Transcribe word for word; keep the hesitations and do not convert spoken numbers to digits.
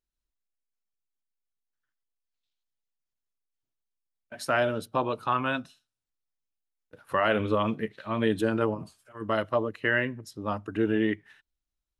Next item is public comment. For items on, on the agenda, once covered by a public hearing, this is an opportunity